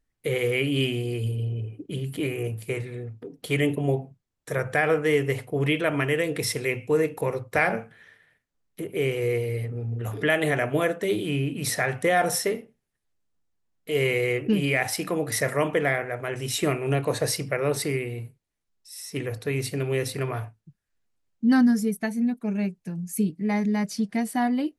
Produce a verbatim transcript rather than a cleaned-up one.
eh, y, y que, que el- quieren como tratar de descubrir la manera en que se le puede cortar eh, los planes a la muerte y, y saltearse eh, Mm. y así como que se rompe la, la maldición, una cosa así, perdón si, si lo estoy diciendo muy así nomás. No, no, sí estás en lo correcto. Sí, la, la chica sale.